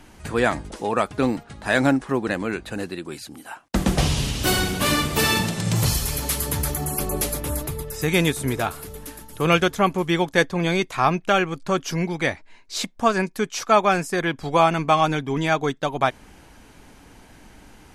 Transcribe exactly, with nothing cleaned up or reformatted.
교양, 오락 등 다양한 프로그램을 전해드리고 있습니다. 세계 뉴스입니다. 도널드 트럼프 미국 대통령이 다음 달부터 중국에 십 퍼센트 추가 관세를 부과하는 방안을 논의하고 있다고 발...